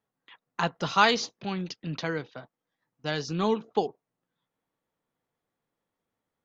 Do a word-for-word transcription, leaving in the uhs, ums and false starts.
At the highest point in Tarifa, there is an old fort.